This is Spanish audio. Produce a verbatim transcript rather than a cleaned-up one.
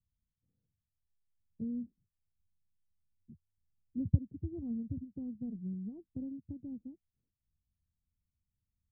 Eh, los periquitos normalmente son todos verdes, ¿no? Pero el payaso